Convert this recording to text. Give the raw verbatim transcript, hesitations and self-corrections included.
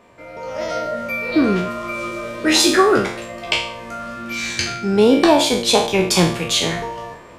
Hmm, where's she going? Maybe I should check your temperature.